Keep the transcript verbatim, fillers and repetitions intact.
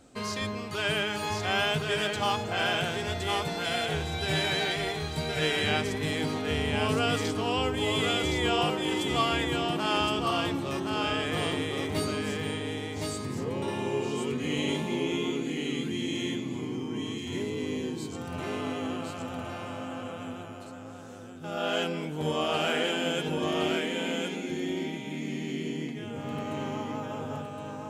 Sitting there, sad in a top hat, in a top hat, they, they asked him for a story of his life, out of the play. Slowly he moved his hat, and quiet, quietly began.